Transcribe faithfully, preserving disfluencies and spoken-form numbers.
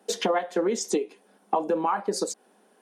characteristic of the markets of